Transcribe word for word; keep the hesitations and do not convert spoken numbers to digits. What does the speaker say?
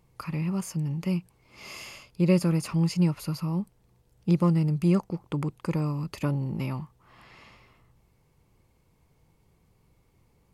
역할을 해왔었는데 이래저래 정신이 없어서 이번에는 미역국도 못 끓여드렸네요.